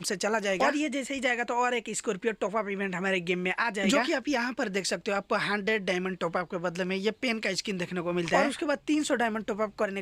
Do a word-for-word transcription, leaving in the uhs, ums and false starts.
से चला जाएगा और ये जैसे ही जाएगा तो और एक स्कॉर्पियो टॉप अप इवेंट हमारे गेम में आ जाएगा, जो कि आप यहाँ पर देख सकते हो। आपको हंड्रेड डायमंड टॉप अप के बदले में ये पेन का स्किन देखने को मिलता है और उसके बाद तीन सौ डायमंड टॉप अप करने